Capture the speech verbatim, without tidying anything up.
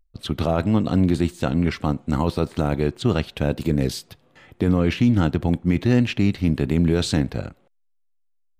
zu tragen und angesichts der angespannten Haushaltslage zu rechtfertigen ist. Der neue Schienenhaltepunkt Mitte entsteht hinter dem Löhr Center.